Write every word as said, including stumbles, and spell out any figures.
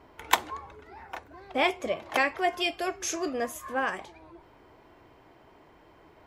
Petre, kakva ti je to čudna stvar?